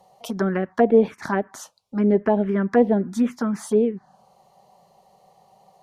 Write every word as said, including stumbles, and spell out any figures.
dans la padestrate, mais ne parvient pas à distancer